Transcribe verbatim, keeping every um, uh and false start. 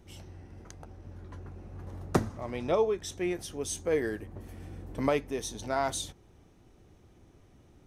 I mean, no expense was spared to make this as nice